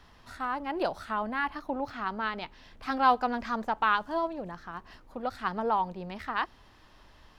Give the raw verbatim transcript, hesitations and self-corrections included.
คะงั้นเดี๋ยวคราวหน้าถ้าคุณลูกค้ามาเนี่ยทางเรากำลังทำสปาเพิ่มอยู่นะคะคุณลูกค้ามาลองดีไหมคะ